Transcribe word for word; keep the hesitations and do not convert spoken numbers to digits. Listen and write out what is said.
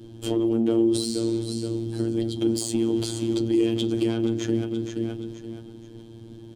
For the windows, everything's been sealed to the edge of the cabinetry.